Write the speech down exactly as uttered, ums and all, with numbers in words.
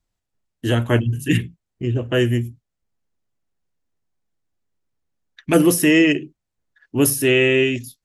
Já acorda cedo e já faz isso. Mas você, vocês